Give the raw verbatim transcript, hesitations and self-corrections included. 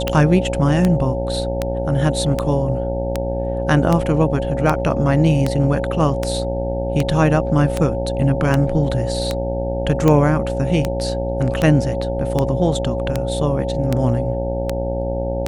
I reached my own box and had some corn, and after Robert had wrapped up my knees in wet cloths, he tied up my foot in a bran poultice to draw out the heat and cleanse it before the horse doctor saw it in the morning.